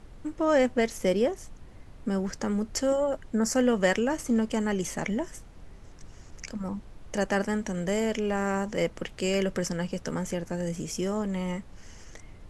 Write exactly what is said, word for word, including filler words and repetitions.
¿Puedes ver series? Me gusta mucho no solo verlas, sino que analizarlas, como tratar de entenderlas, de por qué los personajes toman ciertas decisiones.